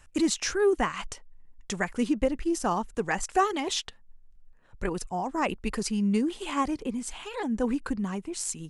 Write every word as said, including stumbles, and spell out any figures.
It is true that, directly he bit a piece off, the rest vanished. But it was all right, because he knew he had it in his hand, though he could neither see